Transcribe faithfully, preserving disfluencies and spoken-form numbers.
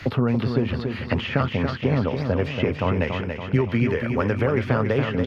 altering decisions, and shocking scandals that have shaped our nation. You'll be there when the very foundations